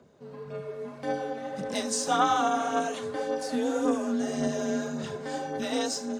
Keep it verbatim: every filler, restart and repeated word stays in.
It's hard to live this